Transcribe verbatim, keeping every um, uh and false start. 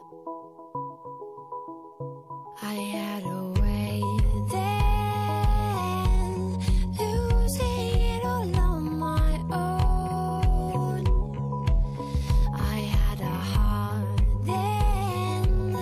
I had a way then, losing it all on my own. I had a heart then.